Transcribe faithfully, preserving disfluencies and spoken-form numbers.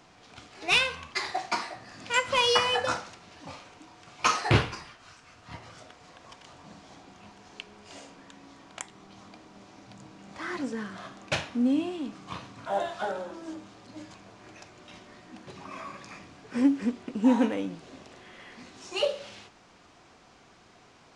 Nè, aferin. Tarza, ne? Yun ay.